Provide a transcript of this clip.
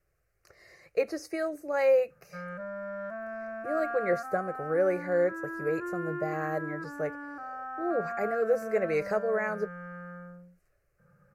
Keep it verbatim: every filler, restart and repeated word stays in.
It just feels like, you know, like when your stomach really hurts, like you ate something bad and you're just like, ooh, I know this is going to be a couple rounds of